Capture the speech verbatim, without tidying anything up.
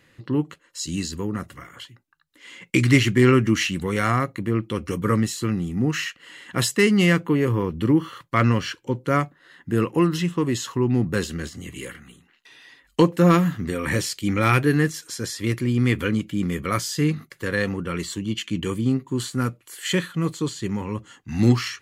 tluk s jízvou na tváři. I když byl duší voják, byl to dobromyslný muž a stejně jako jeho druh, panoš Ota, byl Oldřichovi z Chlumu bezmezně věrný. Ota byl hezký mládenec se světlými vlnitými vlasy, které mu dali sudičky do vínku snad všechno, co si mohl muž